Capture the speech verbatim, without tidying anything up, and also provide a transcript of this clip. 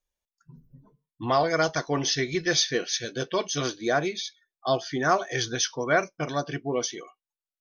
Malgrat aconseguir desfer-se de tots els diaris, al final és descobert per la tripulació.